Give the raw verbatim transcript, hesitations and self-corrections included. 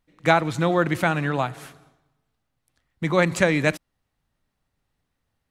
God was nowhere to be found in your life. Let me go ahead and tell you, that's